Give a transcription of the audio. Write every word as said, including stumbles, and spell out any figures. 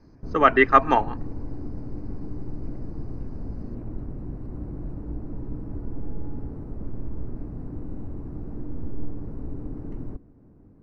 สวัสดีครับหมอ